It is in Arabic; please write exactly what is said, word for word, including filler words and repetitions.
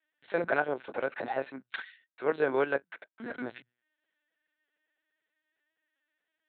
الفيلم كان أغلب الفترات كان حاسم، بس برضه زي ما باقول لك م ما في